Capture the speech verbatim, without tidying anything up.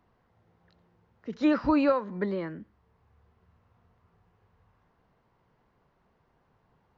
Какие хуев, блин.